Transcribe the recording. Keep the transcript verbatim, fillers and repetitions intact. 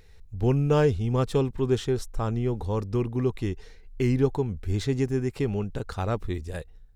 বন্যায় হিমাচল প্রদেশের স্থানীয় ঘরদোরগুলোকে এইরকম ভেসে যেতে দেখে মনটা খারাপ হয়ে যায়।